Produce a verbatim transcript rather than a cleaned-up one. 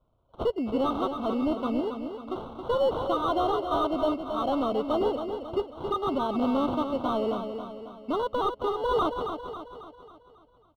ग्राहकहरूले पनि कुनै साधारण आवेदन फारमहरू पनि ठिकसँग भर्न नसकेका होला। मलाई त अचम्म लाग्छ।